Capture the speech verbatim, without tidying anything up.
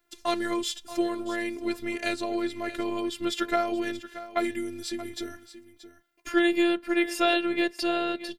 I'm your host, Thorn Rain. With me, as always, my co-host, Mister Kyle Wynn. How you doing this evening, sir? Pretty good. Pretty excited we get uh, to